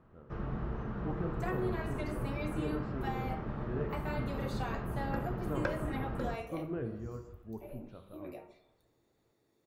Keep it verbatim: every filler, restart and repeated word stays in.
Definitely not as good a singer as you, but I thought I'd give it a shot. So I hope you see this and I hope you like it. Here we go.